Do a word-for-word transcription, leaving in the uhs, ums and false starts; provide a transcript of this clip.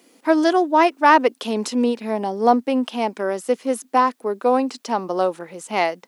Her little white rabbit came to meet her in a lumping camper as if his back were going to tumble over his head.